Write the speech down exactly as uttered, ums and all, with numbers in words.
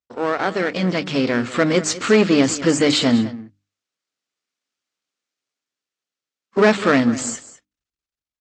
or other indicator from its previous position. Reference